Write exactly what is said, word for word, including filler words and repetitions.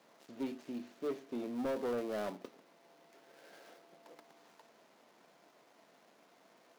V T fifty modeling amp.